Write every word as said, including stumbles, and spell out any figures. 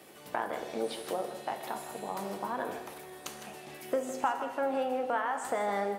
about an inch float effect off the wall on the bottom. This is Poppy from Hanging Glass, and